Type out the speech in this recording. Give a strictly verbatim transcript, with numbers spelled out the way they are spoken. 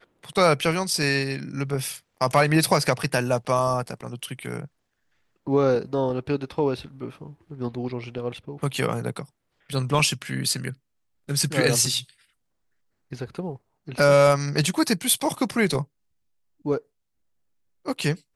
Pour toi, la pire viande, c'est le bœuf. Enfin, parmi les trois, parce qu'après, t'as le lapin, t'as plein d'autres trucs. euh. Ouais, non, la période des trois, ouais, c'est le bœuf, hein. La viande rouge en général, c'est pas ouf. Ok, ouais, d'accord. Viande blanche, c'est plus, c'est mieux. Même c'est plus Ouais, healthy. largement. Exactement. Merci. Euh, et du coup, t'es plus porc que poulet, toi? Ouais. Ok.